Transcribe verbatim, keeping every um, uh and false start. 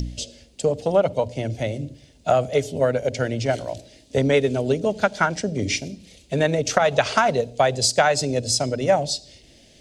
to a political campaign of a Florida attorney general. They made an illegal contribution, and then they tried to hide it by disguising it as somebody else.